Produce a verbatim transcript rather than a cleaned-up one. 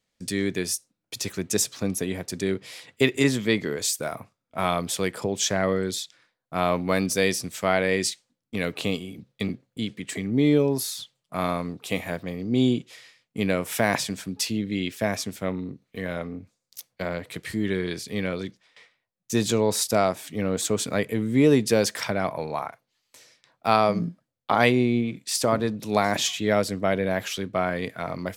do. There's particular disciplines that you have to do. It is vigorous though. Um, so like cold showers, um, Wednesdays and Fridays, you know, can't eat and eat between meals. Um, can't have any meat. You know, fasting from T V, fasting from um, uh, computers. You know, like digital stuff. You know, social. Like it really does cut out a lot. Um, mm. I started last year. I was invited actually by um, my